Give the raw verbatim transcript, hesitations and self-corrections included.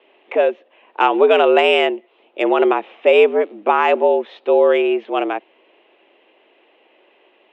because um, we're going to land in one of my favorite Bible stories, one of my